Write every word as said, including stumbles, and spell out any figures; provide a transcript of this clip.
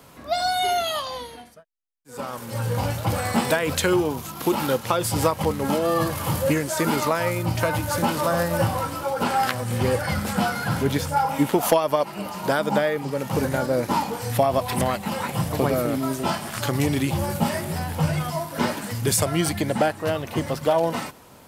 Um, day two of putting the posters up on the wall here in Cinders Lane, Tragic Cinders Lane. Um, yeah, we just we put five up the other day, and we're going to put another five up tonight for the community. There's some music in the background to keep us going.